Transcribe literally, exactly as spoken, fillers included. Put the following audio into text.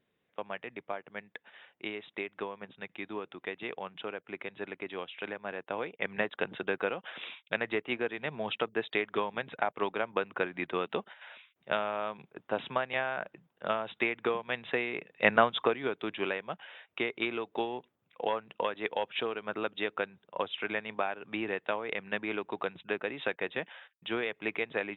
માટે ડિપાર્ટમેન્ટ એ સ્ટેટ ગવર્મેન્ટ્સને કીધું હતું કે જે ઓનશોર એપ્લિકન્ટ્સ એટલે કે જે ઓસ્ટ્રેલિયામાં રહેતા હોય એમને જ કન્સિડર કરો, અને જેથી કરીને most of the state governments આ પ્રોગ્રામ બંધ કરી દીધો હતો. તસ્માનિયા સ્ટેટ ગવર્મેન્ટ્સે એનાઉન્સ કર્યું હતું જુલાઈમાં કે એ લોકો ઓન જે ઓફશોર મતલબ જે ઓસ્ટ્રેલિયાની બહાર બી રહેતા હોય એમને બી એ લોકો કન્સિડર કરી શકે છે જો એપ્લિકન્ટ્સ એલિજિબલ